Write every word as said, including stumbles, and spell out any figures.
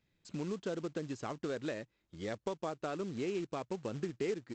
முன்னூற்று அறுபத்தஞ்சு சாஃப்ட்வேர்ல எப்ப பார்த்தாலும் ஏஐ பாப்பப் வந்துகிட்டே இருக்கு.